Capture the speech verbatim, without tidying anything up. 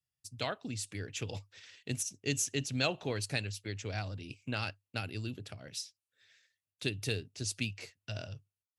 darkly spiritual. It's it's it's Melkor's kind of spirituality, not not Iluvatar's. To to to speak uh,